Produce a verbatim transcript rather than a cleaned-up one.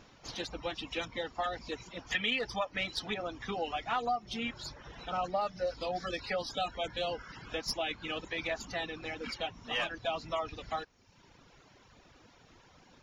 It's just a bunch of junkyard parts. It's, it, to me, it's what makes wheeling cool. Like, I love Jeeps, and I love the, the over-the-kill stuff I built that's like, you know, the big S ten in there that's got one hundred thousand dollars worth of parts.